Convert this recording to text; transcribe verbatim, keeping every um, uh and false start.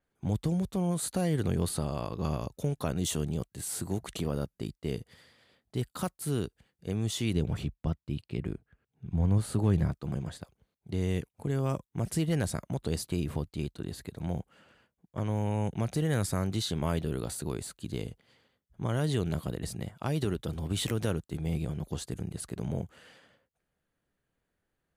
元々のスタイルの良さが今回の衣装によってすごく際立っていて、で、かつ エムシー でも引っ張っていける。ものすごいなと思いました。で、これは松井玲奈さん、元 エスティーイーフォーティーエイト ですけども、あのー、松井玲奈さん自身もアイドルがすごい好きで、まあラジオの中でですね、アイドルとは伸びしろであるっていう名言を残してるんですけども、